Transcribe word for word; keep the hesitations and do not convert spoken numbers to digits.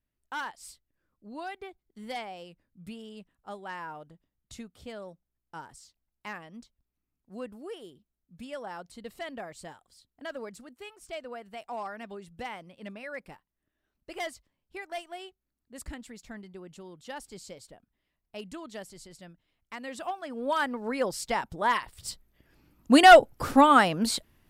us, would they be allowed to kill us? And would we be allowed to defend ourselves? In other words, would things stay the way that they are and have always been in America? Because here lately, this country's turned into a dual justice system, a dual justice system, and there's only one real step left. We know crimes